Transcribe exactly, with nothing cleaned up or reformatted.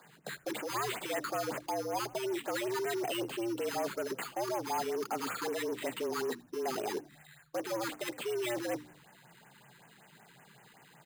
Its last year closed a whopping three hundred eighteen deals with a total volume of one hundred fifty-one million dollars. With over fifteen years of